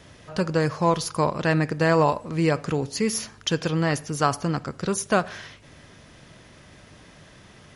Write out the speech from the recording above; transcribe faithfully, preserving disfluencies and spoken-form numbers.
tako da je horsko remek delo Via Crucis, četrnaest zastanaka krsta.